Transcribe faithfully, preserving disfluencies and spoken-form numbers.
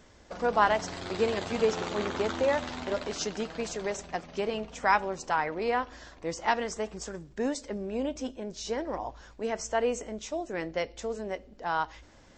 Probiotics beginning a few days before you get there. It'll, it should decrease your risk of getting traveler's diarrhea. There's evidence they can sort of boost immunity in general. We have studies in children that children that uh,